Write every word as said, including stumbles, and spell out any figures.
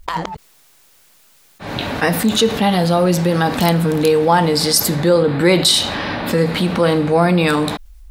My future plan has always been my plan from day one, is just to build a bridge for the people in Borneo.